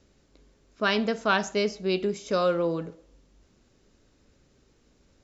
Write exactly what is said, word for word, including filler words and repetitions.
Find the fastest way to Shaw Road.